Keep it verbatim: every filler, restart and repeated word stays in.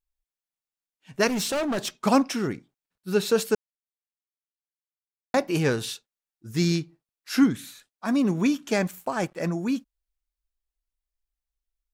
That is so much contrary to the system. That is the truth. I mean, we can fight and we